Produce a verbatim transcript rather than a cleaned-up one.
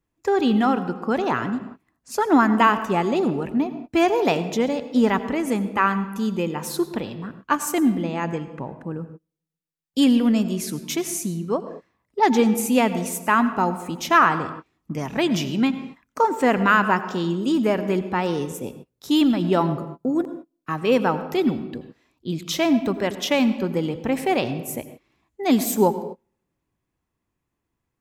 attori nordcoreani sono andati alle urne per eleggere i rappresentanti della Suprema Assemblea del Popolo. Il lunedì successivo, l'agenzia di stampa ufficiale del regime confermava che il leader del paese, Kim Jong-un, aveva ottenuto il cento per cento delle preferenze nel suo